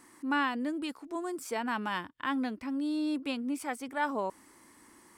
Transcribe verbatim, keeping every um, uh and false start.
मा नों बेखौबो मोन्थिया नामा आं नोंथांनि बेंकनि सासे ग्राहक?